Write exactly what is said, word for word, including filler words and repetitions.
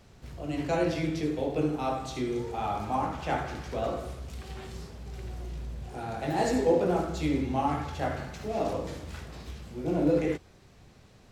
I want to encourage you to open up to uh, Mark chapter twelve. Uh, and as you open up to Mark chapter twelve, we're going to look at